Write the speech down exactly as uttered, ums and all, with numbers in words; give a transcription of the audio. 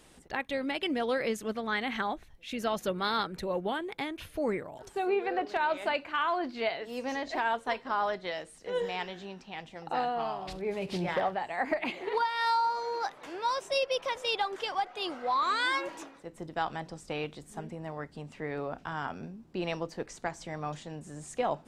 Doctor Megan Miller is with Allina Health. She's also mom to a one and four-year-old. So even the child psychologist. Even a child psychologist is managing tantrums at oh, home. You're making yes. me feel better. Well, mostly because they don't get what they want. It's a developmental stage. It's something they're working through. Um, being able to express your emotions is a skill.